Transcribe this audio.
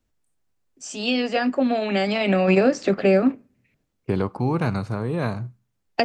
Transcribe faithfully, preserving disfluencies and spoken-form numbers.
Sí, ellos llevan como un año de novios, yo creo. Qué locura, no sabía.